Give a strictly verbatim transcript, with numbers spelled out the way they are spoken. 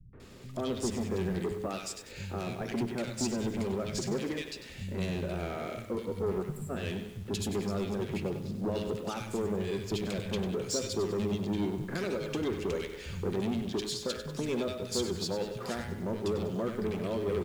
honestly think they're in a good spot. Um, I can see them becoming less significant and uh, over time, just because not as many people love the platform and it's just kind of turned into a cesspool. They need to do kind of like Twitter's doing, where they need to just start cleaning up the service of all the crap and multi-level marketing and all the other